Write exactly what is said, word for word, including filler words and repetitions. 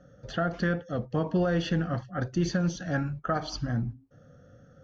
attracted a population of artisans and craftsmen.